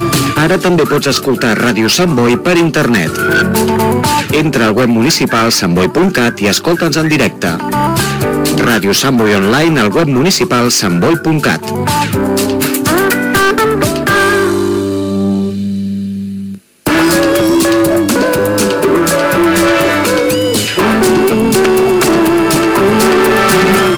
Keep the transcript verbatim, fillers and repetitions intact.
Ara també pots escoltar Ràdio Sant Boi per internet. Entra al web municipal sant boi punt cat i escolta'ns en directe. Ràdio Sant Boi online al web municipal sant boi punt cat.